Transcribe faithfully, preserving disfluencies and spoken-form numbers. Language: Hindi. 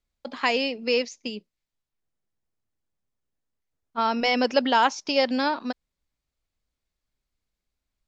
बहुत हाई वेव्स थी। हाँ मैं मतलब लास्ट ईयर ना